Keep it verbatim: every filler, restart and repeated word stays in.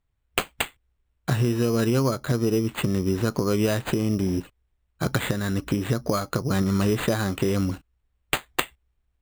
Ah'eizooba ry'orwakabiri ebicu nibiija kuba byakyendire akashana nikiija kwaka bwanyima y'eshaaha nk'emwe.